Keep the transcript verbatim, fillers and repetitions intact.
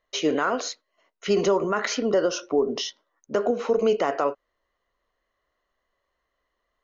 addicionals fins a un màxim de dos punts, de conformitat al